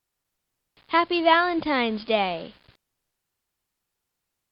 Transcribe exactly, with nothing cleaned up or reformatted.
Happy Valentine's Day!